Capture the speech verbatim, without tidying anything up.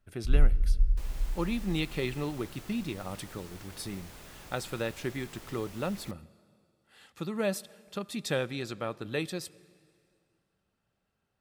of his lyrics. Or even the occasional Wikipedia article, it would seem, as for their tribute to Claude Lanzmann. For the rest, Topsy Turvy is about the latest